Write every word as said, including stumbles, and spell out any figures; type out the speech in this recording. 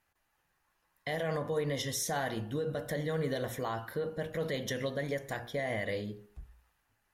Erano poi necessari due battaglioni della Flak per proteggerlo dagli attacchi aerei.